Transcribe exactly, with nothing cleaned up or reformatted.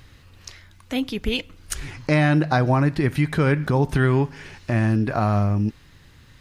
Thank you, Pete. And I wanted to, if you could, go through and um,